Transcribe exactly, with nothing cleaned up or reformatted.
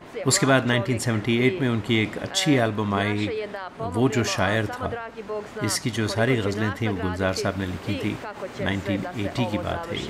उसके बाद उन्नीस सौ अठहत्तर में उनकी एक अच्छी एल्बम आई, वो जो शायर था। इसकी जो सारी गज़लें थी वो गुलजार साहब ने लिखी थी। उन्नीस सौ अस्सी की बात है ये।